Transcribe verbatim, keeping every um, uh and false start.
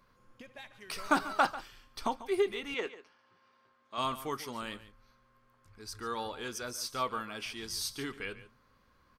Get back here, don't, don't be an idiot. Unfortunately, this girl is as stubborn as she is stupid.